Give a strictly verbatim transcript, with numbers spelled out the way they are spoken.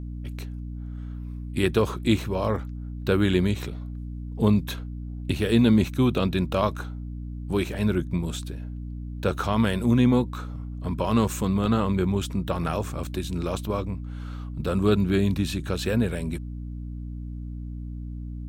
Jedoch ich war der Willi Michel und ich erinnere mich gut an den Tag, wo ich einrücken musste. Da kam ein Unimog am Bahnhof von Murnau und wir mussten dann auf, auf diesen Lastwagen und dann wurden wir in diese Kaserne reingebracht.